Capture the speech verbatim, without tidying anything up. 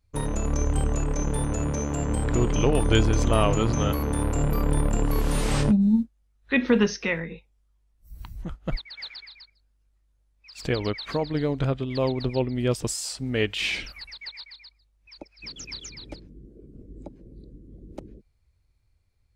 Good lord, this is loud, isn't it? Mm-hmm. Good for the scary. Still, we're probably going to have to lower the volume just a smidge.